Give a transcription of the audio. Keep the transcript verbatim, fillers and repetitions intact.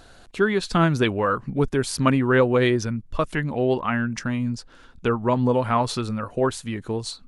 Curious times they were, with their smutty railways and puffing old iron trains, their rum little houses and their horse vehicles,